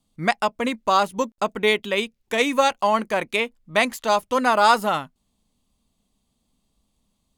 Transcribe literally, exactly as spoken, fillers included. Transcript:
ਮੈਂ ਆਪਣੀ passbook update ਲਈ ਕਈ ਵਾਰ ਆਉਣ ਕਰਕੇ ਬੈਂਕ ਸਟਾਫ ਤੋਂ ਨਾਰਾਜ਼ ਹਾਂ।